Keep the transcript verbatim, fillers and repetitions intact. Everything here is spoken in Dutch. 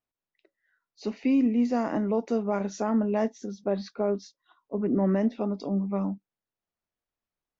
Sophie, Lisa en Lotte waren samen leidsters bij de scouts op het moment van het ongeval.